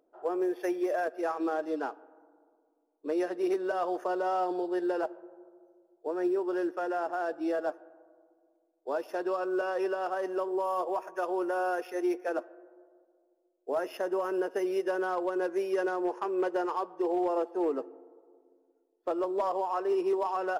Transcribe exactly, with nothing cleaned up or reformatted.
ومن سيئات أعمالنا، من يهده الله فلا مضل له ومن يضلل فلا هادي له، وأشهد أن لا إله إلا الله وحده لا شريك له، وأشهد أن سيدنا ونبينا محمدا عبده ورسوله صلى الله عليه وعلى